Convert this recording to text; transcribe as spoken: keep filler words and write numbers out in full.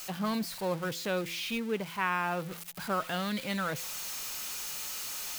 homeschool her so she would have her own inner